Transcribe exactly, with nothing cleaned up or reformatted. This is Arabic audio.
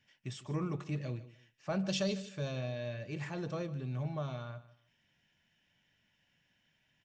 يسكرولوا كتير قوي. فانت شايف آه، ايه الحل طيب، لان هم